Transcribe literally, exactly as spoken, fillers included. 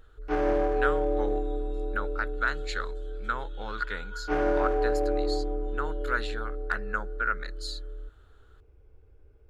No hope, no adventure, no old kings or destinies, no treasure and no pyramids.